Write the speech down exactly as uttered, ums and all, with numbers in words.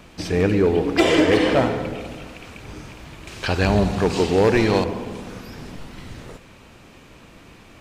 Seli ovog čovjeka, kada je on progovorio